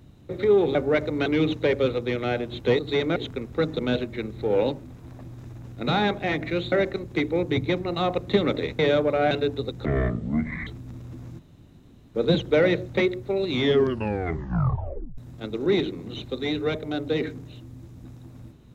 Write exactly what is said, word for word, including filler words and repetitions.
Few have recommended newspapers of the United States. The Americans can print the message in full. And I am anxious the American people be given an opportunity to hear what I handed to the Congress for this very fateful year and the reasons for these recommendations.